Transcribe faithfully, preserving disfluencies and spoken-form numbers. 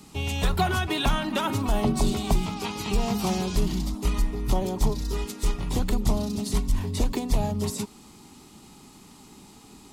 You're gonna be London, my G. Yeah, fire baby, fire go. Shaking for me, shaking that me see.